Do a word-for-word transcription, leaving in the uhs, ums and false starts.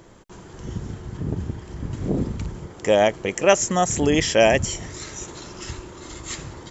как прекрасно слышать